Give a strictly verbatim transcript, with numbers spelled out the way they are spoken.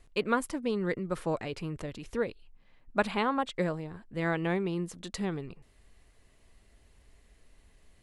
It must have been written before eighteen thirty-three, but how much earlier there are no means of determining.